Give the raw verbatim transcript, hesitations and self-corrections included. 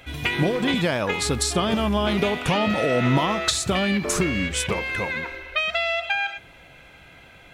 More details at stein online dot com or mark stein cruise dot com.